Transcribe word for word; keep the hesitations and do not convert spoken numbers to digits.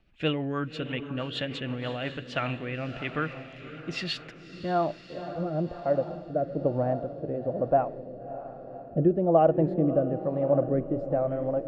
filler words that make no sense in real life but sound great on paper. It's just, you know, I'm tired of it. That's what the rant of today is all about. I do think a lot of things can be done differently. I want to break this down and I want to